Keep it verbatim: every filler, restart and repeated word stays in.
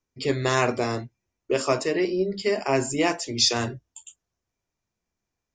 که مردن، به خاطر این که اذیت میشن.